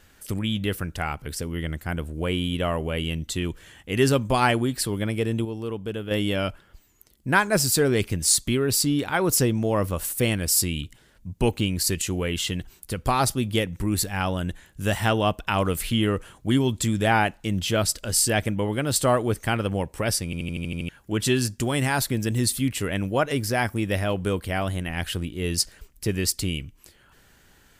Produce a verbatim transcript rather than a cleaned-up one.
three different topics that we're going to kind of wade our way into. It is a bye week, so we're going to get into a little bit of a, uh, not necessarily a conspiracy, I would say more of a fantasy booking situation to possibly get Bruce Allen the hell up out of here. We will do that in just a second, but we're going to start with kind of the more pressing, which is Dwayne Haskins and his future and what exactly the hell Bill Callahan actually is to this team.